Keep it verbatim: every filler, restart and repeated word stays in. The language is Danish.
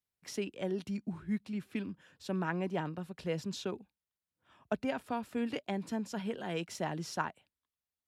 se alle de uhyggelige film, som mange af de andre fra klassen så. Og derfor følte Anton sig heller ikke særlig sej.